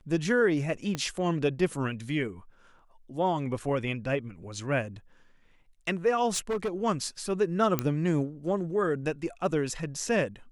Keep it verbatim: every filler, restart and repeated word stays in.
The jury had each formed a different view, long before the indictment was read, and they all spoke at once so that none of them knew one word that the others had said.